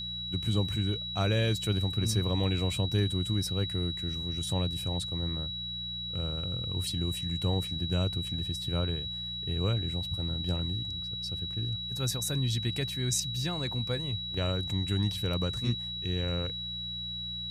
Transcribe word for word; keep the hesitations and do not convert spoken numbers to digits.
de plus en plus à l'aise. Tu vois, des fois on peut laisser mmh. vraiment les gens chanter et tout et tout. Et c'est vrai que, que je, je sens la différence quand même euh, au fil au fil du temps, au fil des dates, au fil des festivals et Et ouais, les gens se prennent bien la musique, donc ça, ça fait plaisir. Et toi, sur scène du J P K, tu es aussi bien accompagné. Il y a donc Johnny qui fait la batterie, mmh. et, euh,